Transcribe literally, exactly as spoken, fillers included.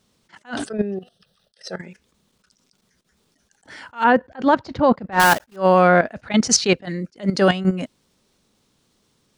Um, sorry. I'd, I'd love to talk about your apprenticeship and, and doing